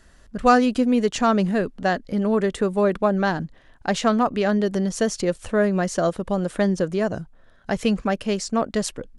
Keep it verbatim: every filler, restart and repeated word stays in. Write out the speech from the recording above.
But while you give me the charming hope that, in order to avoid one man, I shall not be under the necessity of throwing myself upon the friends of the other, I think my case not desperate.